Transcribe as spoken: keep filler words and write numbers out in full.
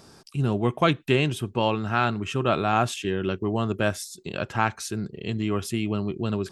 you know, we're quite dangerous with ball in hand. We showed that last year. Like, we're one of the best attacks in, in the U R C when we when it was